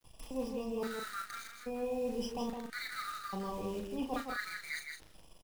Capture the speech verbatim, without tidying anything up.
ze względu na gdzieś tam i nie